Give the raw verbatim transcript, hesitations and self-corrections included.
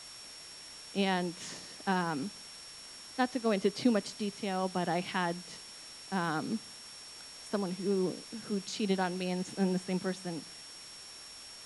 And um, not to go into too much detail, but I had um, someone who, who cheated on me, and, and the same person